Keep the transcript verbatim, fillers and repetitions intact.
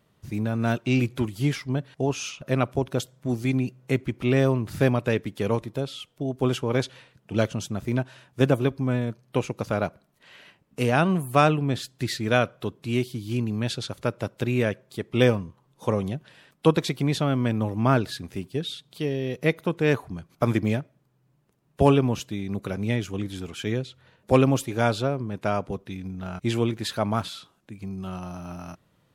είναι να λειτουργήσουμε ως ένα podcast που δίνει επιπλέον θέματα επικαιρότητας που πολλές φορές, τουλάχιστον στην Αθήνα, δεν τα βλέπουμε τόσο καθαρά. Εάν βάλουμε στη σειρά το τι έχει γίνει μέσα σε αυτά τα τρία και πλέον χρόνια, τότε ξεκινήσαμε με νορμάλ συνθήκες και έκτοτε έχουμε πανδημία, πόλεμο στην Ουκρανία, εισβολή της Ρωσίας, πόλεμο στη Γάζα μετά από την εισβολή της Χαμάς την